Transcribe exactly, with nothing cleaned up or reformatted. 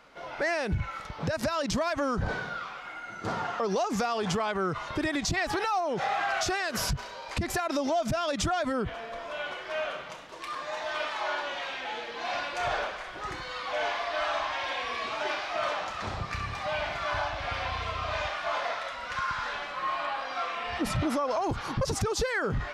Man, Death Valley driver, or Love Valley driver, didn't any chance, but no! Chance kicks out of the Love Valley driver. Oh, what's a steel chair?